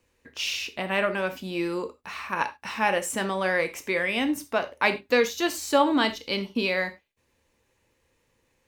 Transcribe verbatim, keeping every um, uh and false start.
And I don't know if you ha- had a similar experience, but I there's just so much in here